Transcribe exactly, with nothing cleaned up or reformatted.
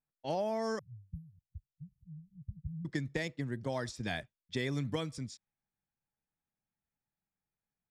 are you can thank in regards to that? Jalen Brunson